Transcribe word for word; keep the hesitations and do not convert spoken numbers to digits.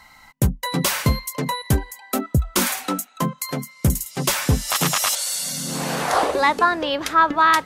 และตอนนี้ภาพวาด